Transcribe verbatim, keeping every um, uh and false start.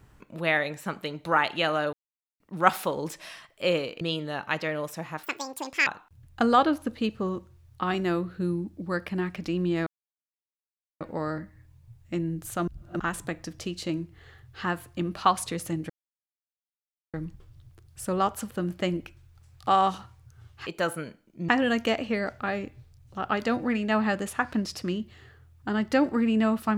wearing something bright yellow, ruffled, it mean that I don't also have something to impart. A lot of the people I know who work in academia or in some aspect of teaching have imposter syndrome. So lots of them think, oh, it doesn't, how did I get here? I I don't really know how this happened to me, and I don't really know if I'm